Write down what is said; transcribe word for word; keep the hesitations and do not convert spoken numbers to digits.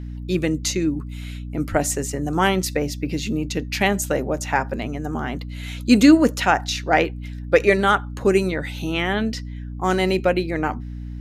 even two impresses in the mind space, because you need to translate what's happening in the mind. You do with touch, right? But you're not putting your hand on anybody. You're not